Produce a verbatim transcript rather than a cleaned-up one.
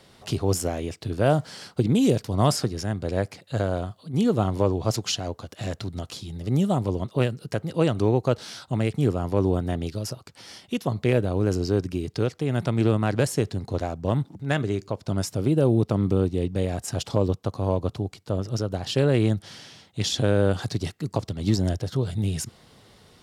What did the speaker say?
ki hozzáértővel, hogy miért van az, hogy az emberek uh, nyilvánvaló hazugságokat el tudnak hinni. Nyilvánvalóan olyan, tehát olyan dolgokat, amelyek nyilvánvalóan nem igazak. Itt van például ez az öt G történet, amiről már beszéltünk korábban. Nemrég kaptam ezt a videót, amiből ugye egy bejátszást hallottak a hallgatók itt az, az adás elején, és uh, hát ugye kaptam egy üzenetet róla, hogy nézd,